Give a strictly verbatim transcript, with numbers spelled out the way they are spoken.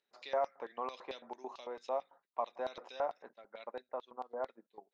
Argazkia, teknologia burujabetza, parte-hartzea eta gardentasuna behar ditugu.